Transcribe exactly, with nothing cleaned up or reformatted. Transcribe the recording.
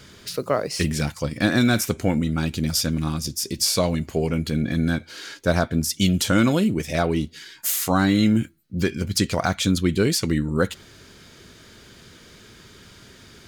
for growth. Exactly. And, and that's the point we make in our seminars. It's it's so important, and, and that, that happens internally with how we frame the, the particular actions we do. So we recognize